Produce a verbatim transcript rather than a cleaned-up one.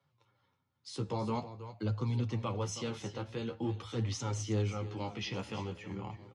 Cependant, la communauté paroissiale fait appel auprès du Saint-Siège pour empêcher la fermeture.